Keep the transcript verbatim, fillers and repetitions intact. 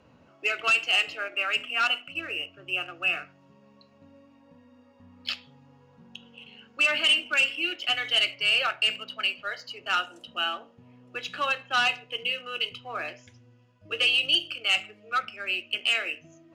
We are going to enter a very chaotic period for the unaware. We are heading for a huge energetic day on April twenty-first, two thousand twelve, which coincides with the new moon in Taurus, with a unique connect with Mercury in Aries.